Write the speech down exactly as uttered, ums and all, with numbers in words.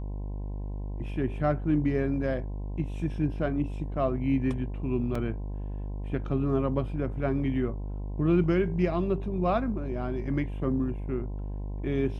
İşte şarkının bir yerinde işçisin sen, işçi kal, giy dedi tulumları. İşte kadın arabasıyla falan gidiyor. Burada da böyle bir anlatım var mı? Yani emek sömürüsü, e,